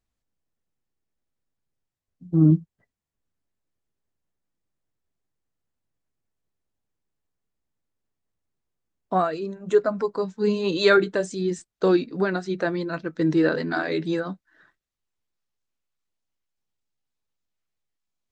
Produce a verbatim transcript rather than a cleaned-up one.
Mm. Ay, yo tampoco fui y ahorita sí estoy, bueno, sí, también arrepentida de no haber ido.